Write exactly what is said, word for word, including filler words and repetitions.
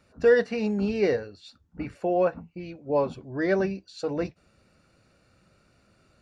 thirteen years before he was really selected.